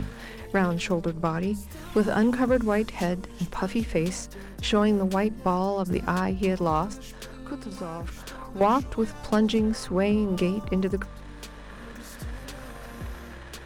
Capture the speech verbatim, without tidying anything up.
round-shouldered body, with uncovered white head and puffy face showing the white ball of the eye he had lost, Kutuzov walked with plunging, swaying gait into the